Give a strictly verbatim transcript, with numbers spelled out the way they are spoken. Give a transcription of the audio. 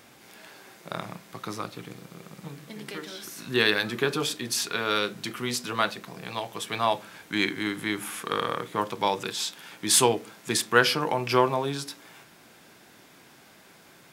uh, показатели. Indicators. Yeah, yeah, indicators. It's uh, decreased dramatically, you know, because we now we, we we've uh, heard about this. We saw this pressure on journalists.